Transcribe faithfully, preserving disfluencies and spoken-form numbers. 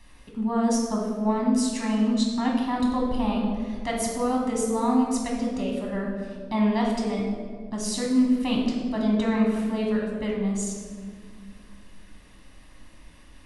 It was of one strange, unaccountable pang that spoiled this long-expected day for her, and left in it a certain faint but enduring flavor of bitterness.